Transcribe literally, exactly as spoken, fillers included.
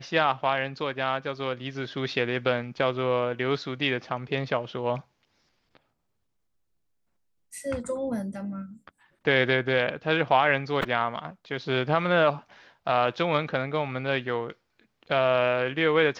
西亚华人作家叫做李子书写了一本叫做《流俗地》的长篇小说。是中文的吗？对对对，他是华人作家嘛，就是他们的呃中文可能跟我们的有呃略微的